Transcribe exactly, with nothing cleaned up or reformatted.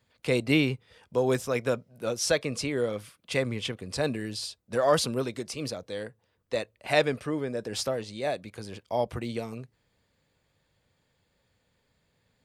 K D. But with like the, the second tier of championship contenders, there are some really good teams out there that haven't proven that they're stars yet because they're all pretty young.